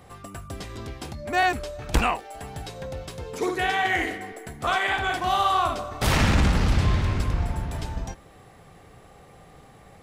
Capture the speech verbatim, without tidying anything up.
Men! No! Today, I am a bomb!